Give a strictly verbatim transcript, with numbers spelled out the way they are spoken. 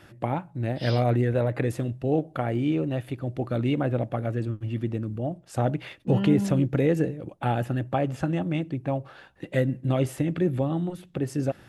pá, né? Ela ali, ela cresceu um pouco, caiu, né? Fica um pouco ali, mas ela paga às vezes um dividendo bom, sabe? Porque são Hum, empresas, a Sanepar é de saneamento, então é, nós sempre vamos precisar